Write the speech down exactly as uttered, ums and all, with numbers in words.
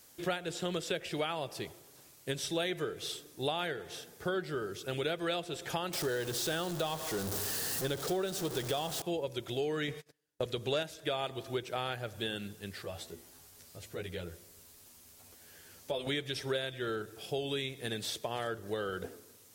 practice homosexuality, enslavers, liars, perjurers, and whatever else is contrary to sound doctrine in accordance with the gospel of the glory of the blessed God with which I have been entrusted. Let's pray together. Father, we have just read your holy and inspired word.